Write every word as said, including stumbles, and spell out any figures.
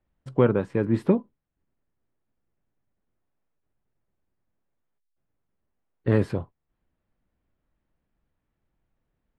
cuerdas, ¿sí has visto? Eso.